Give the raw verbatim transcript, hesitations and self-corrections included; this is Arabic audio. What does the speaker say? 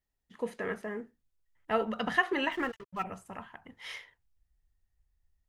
الكفتة مثلا. او ب- بخاف من اللحمة اللي من بره الصراحة يعني.